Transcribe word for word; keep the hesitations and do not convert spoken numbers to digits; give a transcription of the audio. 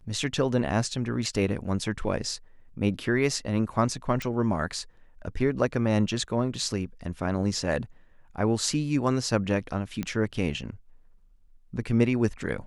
Mister Tilden asked him to restate it once or twice, made curious and inconsequential remarks, appeared like a man just going to sleep, and finally said, "I will see you on the subject on a future occasion." The committee withdrew.